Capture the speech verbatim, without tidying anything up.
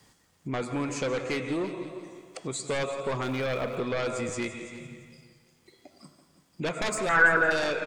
مضمون شبکه دو، استاد کهنیار عبدالله عزیزی. در فصل اول